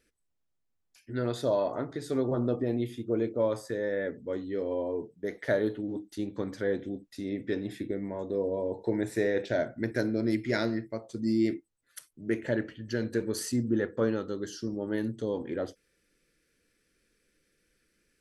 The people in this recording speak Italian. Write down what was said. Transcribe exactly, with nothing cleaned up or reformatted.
Non lo so, anche solo quando pianifico le cose voglio beccare tutti, incontrare tutti, pianifico in modo come se, cioè, mettendo nei piani il fatto di beccare più gente possibile e poi noto che sul momento in realtà